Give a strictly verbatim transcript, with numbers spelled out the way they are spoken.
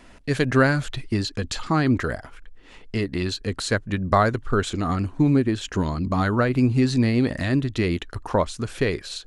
If a draft is a time draft, it is accepted by the person on whom it is drawn by writing his name and date across the face.